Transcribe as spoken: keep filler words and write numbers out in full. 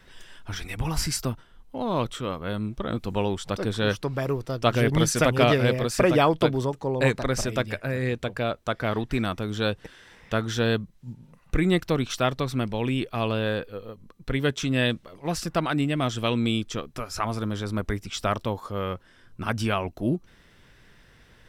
A že nebola si to... O, čo ja viem, pre to bolo už také, tak že... Už to berú, tak, tak že nič sa taká, nedeje. Prejde tak, autobus tak, okolo, no tak presne prejde. Taká, je, taká, taká rutina, takže, takže pri niektorých štartoch sme boli, ale pri väčšine vlastne tam ani nemáš veľmi... Čo, to, samozrejme, že sme pri tých štartoch na diaľku,